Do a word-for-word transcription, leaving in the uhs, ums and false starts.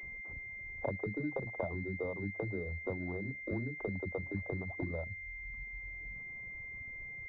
Aquest intercanvi d'òrbites és, de moment, únic entre tots els sistemes solars.